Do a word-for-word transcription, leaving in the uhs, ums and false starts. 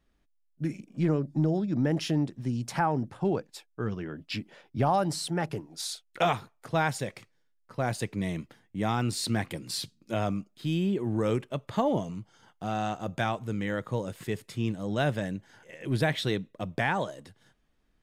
You know, Noel, you mentioned the town poet earlier, J- Jan Smekens. Ah, classic, classic name, Jan Smekens. Um, he wrote a poem uh, about the miracle of fifteen eleven. It was actually a, a ballad.